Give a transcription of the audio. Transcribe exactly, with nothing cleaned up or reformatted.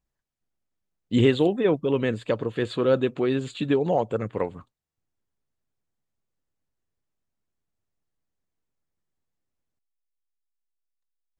E resolveu, pelo menos, que a professora depois te deu nota na prova.